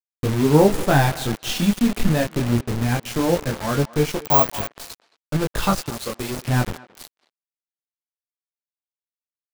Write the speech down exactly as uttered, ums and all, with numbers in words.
The literal facts are chiefly connected with the natural and artificial objects and the customs of the inhabitants.